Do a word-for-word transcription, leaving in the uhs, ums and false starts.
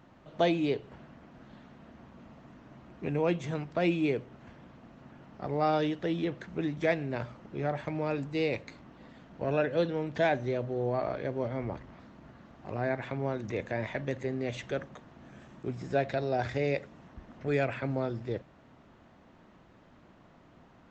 طيب من وجه طيب، الله يطيبك بالجنة ويرحم والديك. والله العود ممتاز يا أبو يا أبو عمر، الله يرحم والديك. أنا حبيت إني أشكرك وجزاك الله خير ويرحم والديك.